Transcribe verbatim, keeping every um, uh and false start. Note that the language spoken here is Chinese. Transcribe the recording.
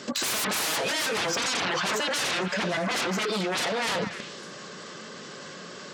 因为有时候我还是会有可能会有一些意外，因为